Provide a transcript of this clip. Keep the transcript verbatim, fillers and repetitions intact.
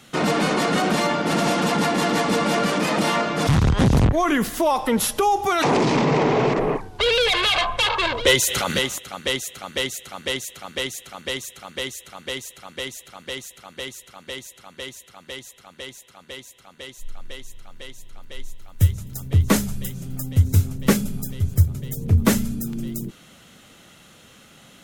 What are you fucking stupid? Bass drum, bass drum, bass drum, bass drum, bass drum, bass drum, bass drum, bass drum, bass drum, bass drum, bass drum, bass drum, bass drum, bass drum, bass drum, bass drum, bass drum, bass drum, bass drum, bass drum, bass drum, bass drum, bass drum, bass drum, bass drum, bass drum, bass drum, bass drum, bass drum.